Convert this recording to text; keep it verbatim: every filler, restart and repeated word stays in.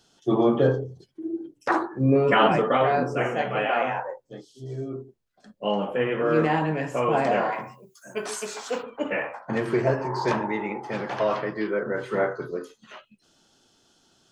Who moved it? Moved Councilor Brown, seconded by Abbott. Thank you. All in favor? Unanimous by Abbott. Okay. And if we had to extend the meeting at ten o'clock, I do that retroactively.